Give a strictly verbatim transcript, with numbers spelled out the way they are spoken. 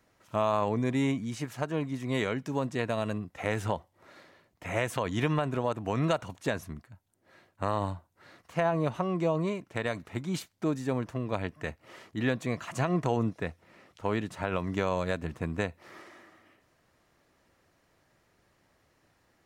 아, 오늘이 이십사 절기 중에 열두 번째 해당하는 대서. 대서. 이름만 들어봐도 뭔가 덥지 않습니까? 어, 태양의 환경이 대략 백이십 도 지점을 통과할 때, 일 년 중에 가장 더운 때, 더위를 잘 넘겨야 될 텐데,